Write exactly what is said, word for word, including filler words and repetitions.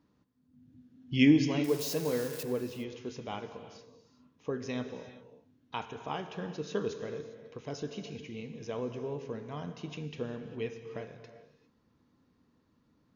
Use language similar to what is used for sabbaticals. For example, after five terms of service credit, a professor teaching stream is eligible for a non-teaching term with credit.